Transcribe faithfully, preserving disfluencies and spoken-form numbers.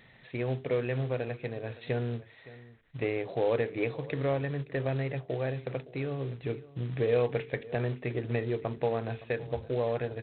sí es un problema para la generación de jugadores viejos que probablemente van a ir a jugar ese partido. Yo veo perfectamente que el medio campo van a ser dos jugadores de